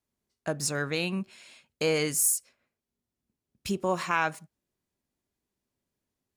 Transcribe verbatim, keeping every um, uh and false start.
observing is people have